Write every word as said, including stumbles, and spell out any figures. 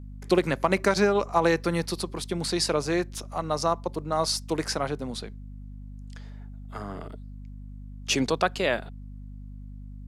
tolik nepanikařil, ale je to něco, co prostě musí srazit a na západ od nás tolik srážet nemusí. A čím to tak je?